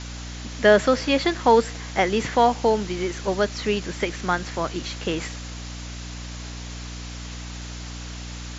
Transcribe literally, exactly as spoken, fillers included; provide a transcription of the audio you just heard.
The association hosts at least four home visits over three to six months for each case.